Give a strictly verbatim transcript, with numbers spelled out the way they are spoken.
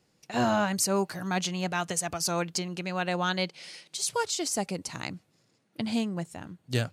oh, I'm so curmudgeon-y about this episode. It didn't give me what I wanted. Just watch it a second time and hang with them. Yeah.